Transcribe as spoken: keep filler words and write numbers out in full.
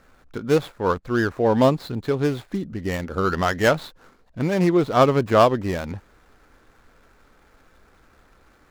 Did this for three or four months until his feet began to hurt him, I guess, and then he was out of a job again.